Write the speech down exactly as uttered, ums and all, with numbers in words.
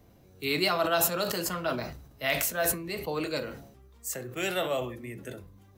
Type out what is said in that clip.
ఏది ఎవరు రాశారో తెలిసి ఉండాలి. యాక్స్ రాసింది పౌలు గారు. సరిపోయారా బాబు మీ ఇద్దరు.